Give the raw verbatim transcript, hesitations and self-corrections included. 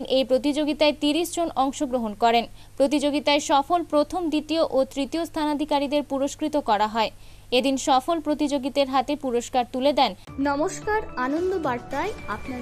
এই প্রতিযোগিতায় তিরিশ জন অংশগ্রহণ করেন। প্রতিযোগিতায় সফল প্রথম, দ্বিতীয় ও তৃতীয় স্থানাধিকারীদের পুরস্কৃত করা হয়। এদিন সফল প্রতিযোগীদের হাতে পুরস্কার তুলে দেন। নমস্কার, আনন্দ বার্তায় আপনার